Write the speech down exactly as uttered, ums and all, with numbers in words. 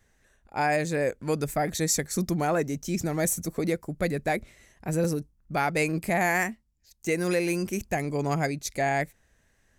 A že what the fuck, že však sú tu malé deti, normálne sa tu chodia kúpať a tak. A zrazu bábenka v tenulinkých tango nohavičkách